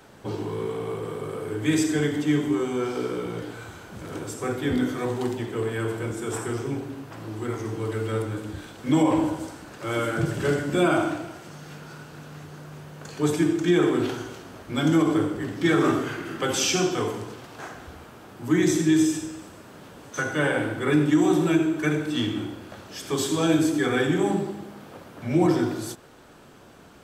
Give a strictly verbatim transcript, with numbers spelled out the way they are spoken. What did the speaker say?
Весь коллектив спортивных работников, я в конце скажу, выражу благодарность. Но когда после первых наметов и первых подсчетов выяснились такая грандиозная картина, что Славянский район может